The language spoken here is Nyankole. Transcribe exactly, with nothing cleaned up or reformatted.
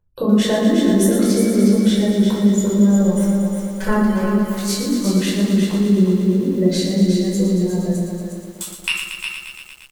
Omushana gushemereire kukyebeza omushana ikumi z'omwaka kandi ahabw'okuki omushana ikumi n'ibiri nashana nina z'omwaka.